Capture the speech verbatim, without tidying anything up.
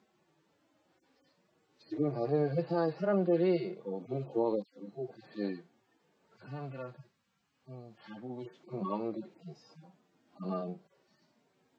지금 다니는 회사의 사람들이 어, 너무 좋아가지고 사실 그 사람들한테 음, 잘 보고 싶은 마음이 있어요. 아마